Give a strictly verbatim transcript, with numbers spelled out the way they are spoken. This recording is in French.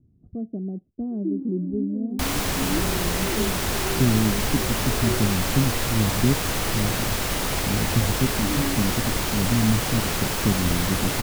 Parfois, ça ne matche pas avec les besoins. C'est intéressant s'il y a d'autres. Quand je fais tout ça, c'est une petite